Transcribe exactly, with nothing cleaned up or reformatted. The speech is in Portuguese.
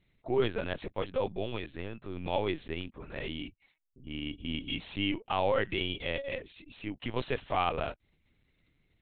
coisa, né? Você pode dar o bom exemplo e o mau exemplo, né? E, e, e, e se a ordem, é, é, se, se o que você fala